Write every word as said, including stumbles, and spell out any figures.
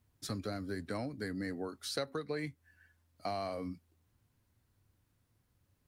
Sometimes they don't. They may work separately. Um,